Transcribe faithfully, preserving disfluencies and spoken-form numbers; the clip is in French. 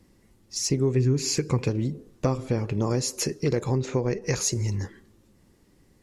Segovesos, quant à lui, part vers le nord-est et la grande forêt hercynienne.